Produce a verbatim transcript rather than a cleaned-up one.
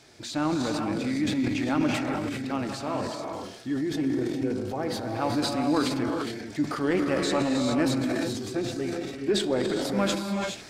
Sound resonance, you're using the geometry of the photonic solids. You're using the, the device and how this thing works to, to create that sonoluminescence, which is essentially this way, but it's much, much